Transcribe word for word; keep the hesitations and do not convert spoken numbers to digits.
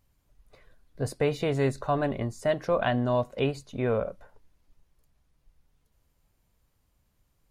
The species is common in Central and North-East Europe.